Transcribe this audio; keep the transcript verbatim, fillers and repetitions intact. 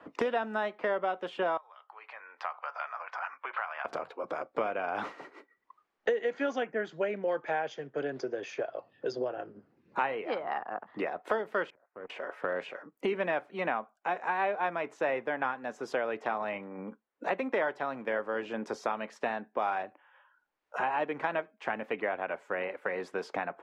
Did M. Night care about the show? Look, we can talk about that another time. We probably have talked about that, but uh, it, it feels like there's way more passion put into this show, is what I'm. I uh, yeah yeah for for sure for sure for sure. Even if you know, I, I I might say they're not necessarily telling. I think they are telling their version to some extent, but I, I've been kind of trying to figure out how to phrase, phrase this kind of